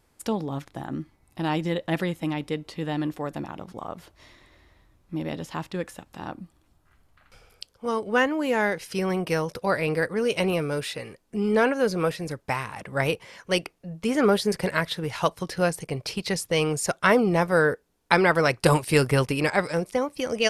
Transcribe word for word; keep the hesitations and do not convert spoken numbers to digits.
still loved them. And I did everything I did to them and for them out of love. Maybe I just have to accept that. Well, when we are feeling guilt or anger, really any emotion, none of those emotions are bad, right? Like, these emotions can actually be helpful to us. They can teach us things. So I'm never, I'm never like, don't feel guilty. You know, everyone, don't feel guilty.